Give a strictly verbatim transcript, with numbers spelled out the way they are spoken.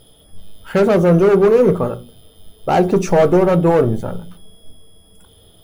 خز از آنجا عبور نمی‌کند بلکه چادر را دور می‌زند.